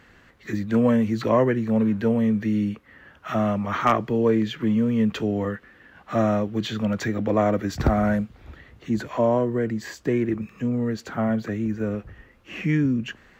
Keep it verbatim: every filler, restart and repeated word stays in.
because he's doing. He's already going to be doing the um, Hot Boys reunion tour, uh, which is going to take up a lot of his time. He's already stated numerous times that he's a huge